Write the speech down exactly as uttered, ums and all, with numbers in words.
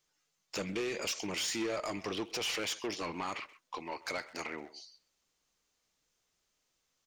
També es comercia amb productes frescos del mar com el crac de riu.